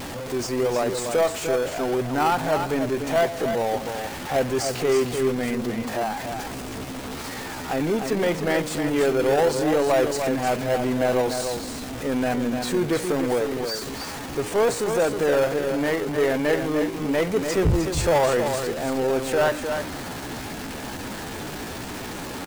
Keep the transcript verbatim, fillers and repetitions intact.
the zeolite structure and would not have been detectable had this cage remained intact. I need to make mention here that all zeolites can have heavy metals in them in two different ways. The first is that they're neg they are neg negatively charged and will attract